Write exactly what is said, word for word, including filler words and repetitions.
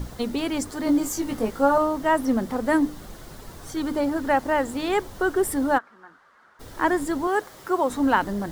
बे रेस्टुरेन्टनि सिबिथायखौ गाज्रि मोनथारदों। सिबिथाय होग्राफ्रा जेबो गोसो होआखैमोन आरो जोबोद गोबाव सम लादोंमोन।